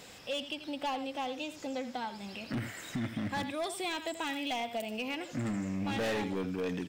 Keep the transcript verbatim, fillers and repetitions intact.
एक एक निकाल निकाल के इसके अंदर डाल देंगे। हर रोज से यहाँ पे पानी लाया करेंगे, है ना? Very good very